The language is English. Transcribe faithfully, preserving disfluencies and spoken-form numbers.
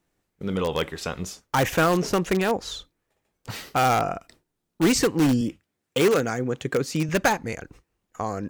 in the middle of like your sentence. I found something else. Uh, recently, Ayla and I went to go see The Batman on